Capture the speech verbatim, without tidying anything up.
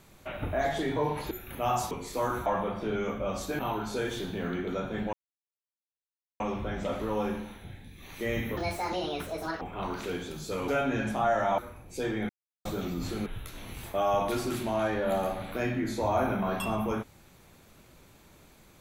I actually hope to not start, but to uh, stem conversation here, because I think one of the things I've really gained from this uh, meeting is, is wonderful conversation. So spend the entire hour saving questions as soon as uh, this is my uh, thank you slide and my conflict.